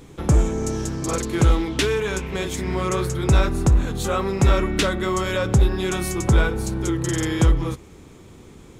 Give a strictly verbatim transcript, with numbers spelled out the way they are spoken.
Маркером двери отмечен мой рост двенадцать. Шрамы на руках говорят мне не расслабляться, только ее глаза.